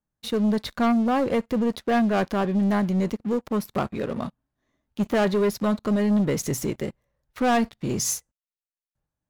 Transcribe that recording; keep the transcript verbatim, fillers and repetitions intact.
yılında çıkan Live at the Bridge Vanguard albümünden dinledik bu post-punk yorumu. Gitarcı Wes Montgomery'nin bestesiydi. Fright Piece.